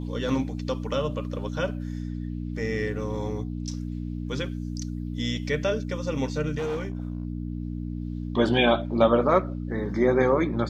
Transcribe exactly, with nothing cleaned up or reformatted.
hoy ando un poquito apurado para trabajar, pero pues sí. ¿Y qué tal? ¿Qué vas a almorzar el día de hoy? Pues mira, la verdad, el día de hoy no